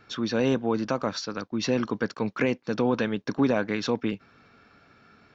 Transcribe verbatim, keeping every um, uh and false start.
suisa e-poodi tagastada, kui selgub, et konkreetne toode mitte kuidagi ei sobi.